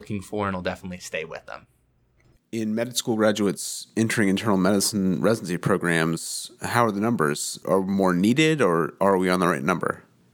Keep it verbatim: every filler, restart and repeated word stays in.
looking for and will definitely stay with them. In med school graduates entering internal medicine residency programs, how are the numbers? Are more needed, or are we on the right number?